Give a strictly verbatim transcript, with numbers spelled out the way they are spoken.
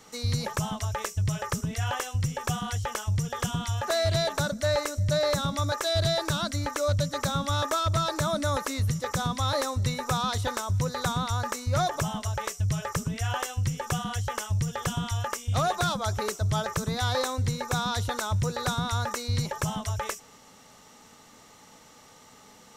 दी बाबा खेत पर तुरिया आउंदी वाशना फुल्लां तेरे दर दे उत्ते आवां मैं तेरे नां दी जोत जगावां बाबा न्यौ न्यौ सीस चकावां आउंदी वाशना फुल्लां दी ओ बाबा खेत पर तुरिया आउंदी वाशना फुल्लां दी ओ बाबा खेत पर तुरिया आउंदी वाशना फुल्लां दी बाबा